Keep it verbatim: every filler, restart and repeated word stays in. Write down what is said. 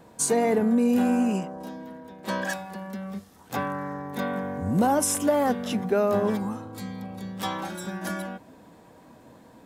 say to me, must let you go.